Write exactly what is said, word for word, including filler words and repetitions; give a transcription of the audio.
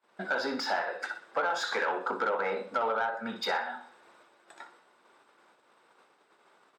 És incert, però es creu que prové de l'edat mitjana.